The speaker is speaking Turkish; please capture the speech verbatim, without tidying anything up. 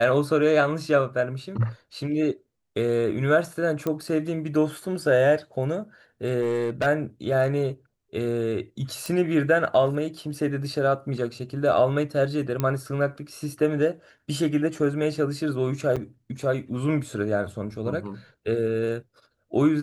Yani o soruya yanlış cevap vermişim. Şimdi e, üniversiteden çok sevdiğim bir dostumsa eğer konu, e, ben yani e, ikisini birden almayı, kimseyi de dışarı atmayacak şekilde almayı tercih ederim. Hani sığınaklık sistemi de bir şekilde çözmeye çalışırız. O üç ay üç ay uzun bir süre yani sonuç Hı olarak. hı. E, o yüzden